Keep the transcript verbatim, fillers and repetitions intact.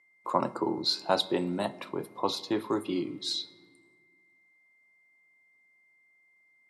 Chronicles has been met with positive reviews.